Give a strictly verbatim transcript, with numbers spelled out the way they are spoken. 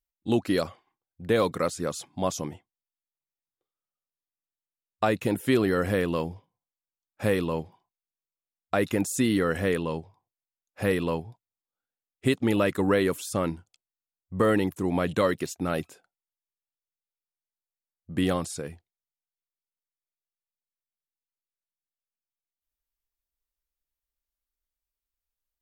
Lukija Deogracias Masomi. I can feel your halo, halo. I can see your halo, halo. Hit me like a ray of sun, burning through my darkest night. Beyoncé.